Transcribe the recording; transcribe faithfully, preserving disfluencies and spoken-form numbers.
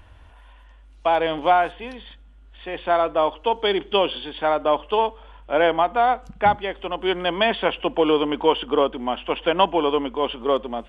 παρεμβάσεις σε σαράντα οκτώ περιπτώσεις, σε σαράντα οκτώ ρέματα, κάποια εκ των οποίων είναι μέσα στο πολεοδομικό συγκρότημα, στο στενό πολεοδομικό συγκρότημα